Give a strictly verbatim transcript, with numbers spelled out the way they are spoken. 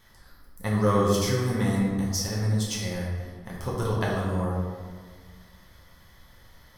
And Rose drew him in and set him in his chair and put little Eleanor